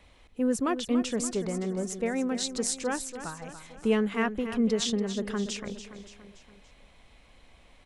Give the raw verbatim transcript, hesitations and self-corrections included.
He was much interested in and was very much distressed by the unhappy condition of the country.